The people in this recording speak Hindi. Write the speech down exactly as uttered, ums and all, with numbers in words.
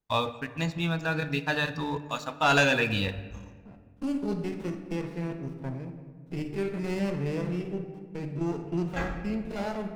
और फिटनेस भी मतलब अगर देखा जाए तो सबका अलग अलग ही है। नहीं वो देख कैसे पूछता है, क्रिकेट में रियली जो तीन चार